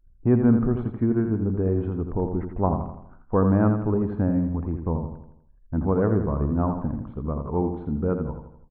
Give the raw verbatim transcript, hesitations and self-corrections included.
He had been persecuted in the days of the Popish plot, for a manfully saying what he thought, and what everybody now thinks about Oates and Bedloe.